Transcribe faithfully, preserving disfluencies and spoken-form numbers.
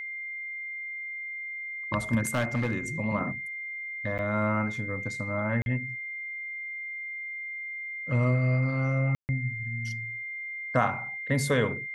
Posso começar? Então, beleza, vamos lá. É, deixa eu ver o personagem. Ah, tá, quem sou eu?